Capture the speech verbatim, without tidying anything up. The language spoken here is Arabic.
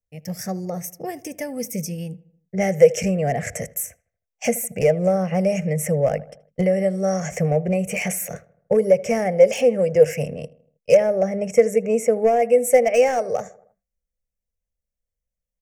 وخلصت وانتي توك تجين. لا تذكريني وانا اختت. حسبي الله عليه من سواق، لولا الله ثم بنيتي حصة، ولا كان للحين هو يدور فيني. يا الله انك ترزقني سواق انسى العيال الله.